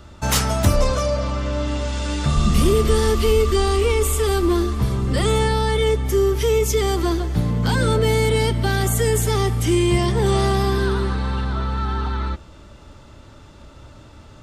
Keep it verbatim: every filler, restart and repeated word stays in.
भीगा भीगा ये समा, मैं और तू भी जवा, आ मेरे पास साथिया।